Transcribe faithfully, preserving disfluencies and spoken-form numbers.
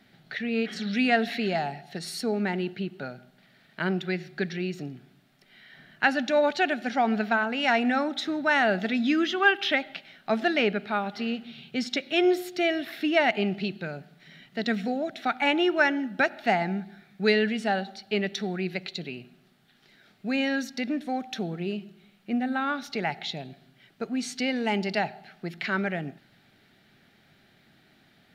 creates real fear for so many people, and with good reason. As a daughter of the Rhondda Valley, I know too well that a usual trick of the Labour Party is to instill fear in people that a vote for anyone but them will result in a Tory victory. Wales didn't vote Tory in the last election, but we still ended up with Cameron.